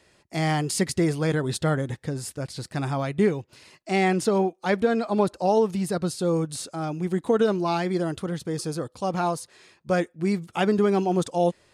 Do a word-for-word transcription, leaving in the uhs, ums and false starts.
And six days later, we started because that's just kind of how I do. And so I've done almost all of these episodes. Um, we've recorded them live, either on Twitter Spaces or Clubhouse, but we've I've been doing them almost all